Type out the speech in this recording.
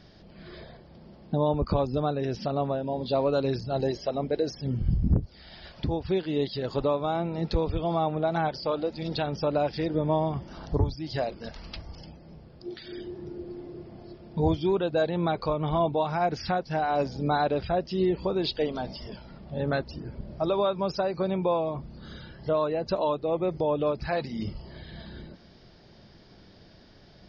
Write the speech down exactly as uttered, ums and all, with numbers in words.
امام کاظم علیه السلام و امام جواد علیه السلام برسیم. توفیقیه که خداوند این توفیق رو معمولا هر ساله تو این چند سال اخیر به ما روزی کرده. حضور در این مکانها با هر سطح از معرفتی خودش قیمتیه قیمتیه حالا باید ما سعی کنیم با رعایت آداب بالاتری